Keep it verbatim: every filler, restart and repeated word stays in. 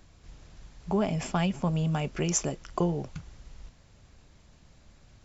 Go and find for me my bracelet, go!